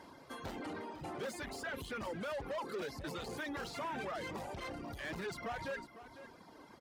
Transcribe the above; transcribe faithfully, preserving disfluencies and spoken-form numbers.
This exceptional male vocalist is a singer-songwriter, and his project